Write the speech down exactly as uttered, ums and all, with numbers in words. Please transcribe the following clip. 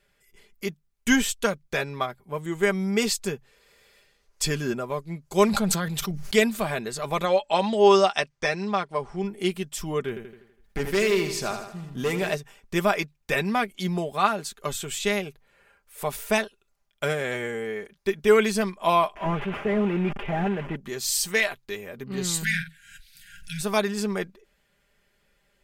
et dystert Danmark, hvor vi var ved at miste tilliden, og hvor grundkontrakten skulle genforhandles, og hvor der var områder af Danmark, hvor hun ikke turde bevæge sig længere. Altså, det var et Danmark i moralsk og socialt forfald. Øh, det, det var ligesom, og, og så sagde hun inde i kernen, at det bliver svært det her, det bliver mm. svært. Og så var det ligesom et,